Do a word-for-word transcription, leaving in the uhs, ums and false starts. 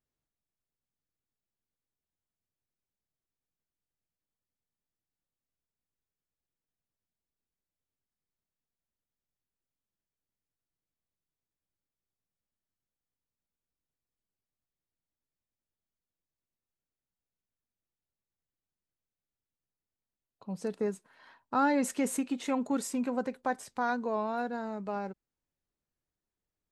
Com certeza. Ah, eu esqueci que tinha um cursinho que eu vou ter que participar agora, Bárbara.